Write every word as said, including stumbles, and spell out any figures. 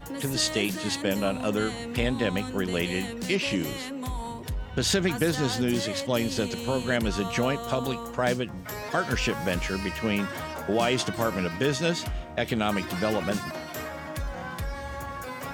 to the state to spend on other pandemic-related issues. Pacific Business News explains that the program is a joint public-private partnership venture between Hawaii's Department of Business, Economic Development,